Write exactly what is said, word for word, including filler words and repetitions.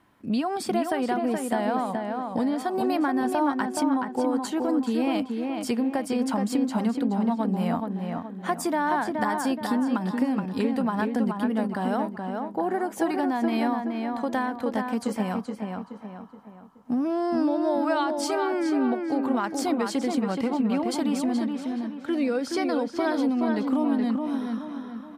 미용실에서, 미용실에서 일하고, 있어요. 일하고 있어요. 오늘 손님이, 오늘 많아서, 손님이 많아서 아침 먹고, 아침 먹고 출근, 뒤에 출근 뒤에 지금까지, 지금까지 점심 저녁도 못 먹었네요. 먹었네요. 하지라, 하지라 낮이 긴 만큼, 만큼 일도 많았던 일도 느낌이랄까요? 느낌이랄까요? 꼬르륵 소리가 나네요. 나네요. 토닥토닥 해주세요. 해주세요. 음, 어머, 왜 아침, 아침 먹고 그럼 아침 몇 시 드신 거예요? 대부분 미용실이시면 그래도 열 시에는 오픈하시는 건데 그러면은